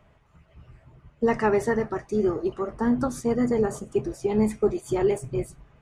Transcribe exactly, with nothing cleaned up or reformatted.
La cabeza de partido y por tanto sede de las instituciones judiciales es